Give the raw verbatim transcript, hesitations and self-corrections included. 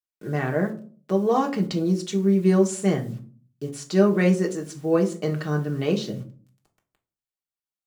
matter, the law continues to reveal sin. It still raises its voice in condemnation.